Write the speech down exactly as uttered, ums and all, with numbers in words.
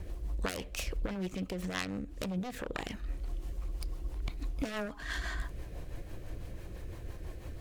like when we think of them in a different way. Now,